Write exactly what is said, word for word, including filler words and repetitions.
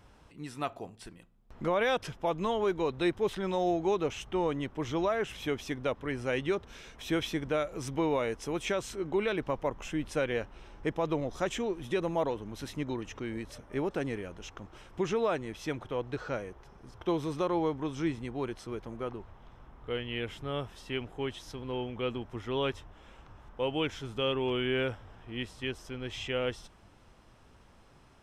незнакомцами. Говорят, под Новый год, да и после Нового года, что не пожелаешь, все всегда произойдет, все всегда сбывается. Вот сейчас гуляли по парку Швейцария и подумал, хочу с Дедом Морозом и со Снегурочкой увидеться. И вот они рядышком. Пожелания всем, кто отдыхает, кто за здоровый образ жизни борется в этом году. Конечно, всем хочется в Новом году пожелать побольше здоровья, естественно, счастья.